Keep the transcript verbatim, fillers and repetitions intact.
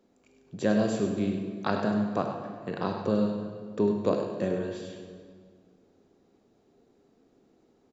Jalan Sungei, Adam Park and Upper Toh Tuck Terrace